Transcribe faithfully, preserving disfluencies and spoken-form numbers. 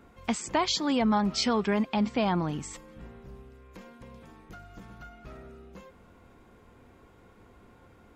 especially among children and families.